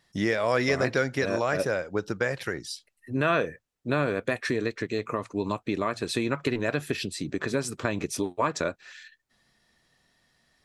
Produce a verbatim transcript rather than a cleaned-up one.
Yeah. Oh, yeah. Right? They don't get uh, lighter uh, with the batteries. No, no. A battery electric aircraft will not be lighter. So you're not getting that efficiency, because as the plane gets lighter,